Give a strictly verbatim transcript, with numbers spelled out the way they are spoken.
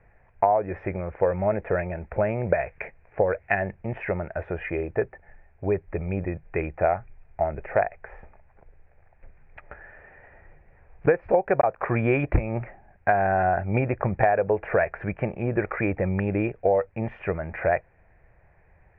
audio signal for monitoring and playing back for an instrument associated with the MIDI data on the tracks. Let's talk about creating uh, MIDI compatible tracks. We can either create a MIDI or instrument track.